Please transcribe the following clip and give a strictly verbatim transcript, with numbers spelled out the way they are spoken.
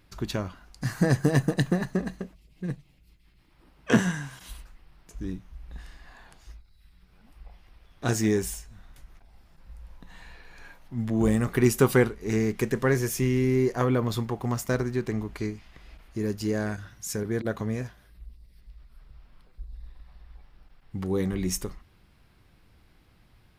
Escuchaba. Sí, así es. Bueno, Christopher, eh, ¿qué te parece si hablamos un poco más tarde? Yo tengo que ir allí a servir la comida. Bueno, listo.